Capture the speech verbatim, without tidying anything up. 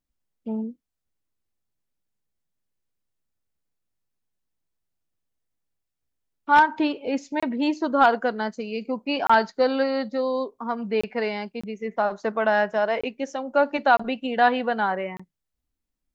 हम्म। हाँ ठीक, इसमें भी सुधार करना चाहिए क्योंकि आजकल जो हम देख रहे हैं कि जिस हिसाब से पढ़ाया जा रहा है, एक किस्म का किताबी कीड़ा ही बना रहे हैं।